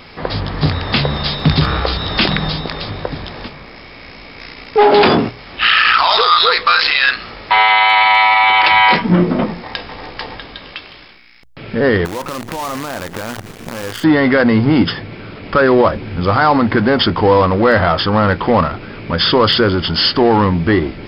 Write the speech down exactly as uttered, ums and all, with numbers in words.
Hold on, let me buzz you in. Hey, welcome to Quantumatic, huh? Hey, see, you ain't got any heat. Tell you what, there's a Heilman condenser coil in the warehouse around the corner. My source says it's in storeroom B.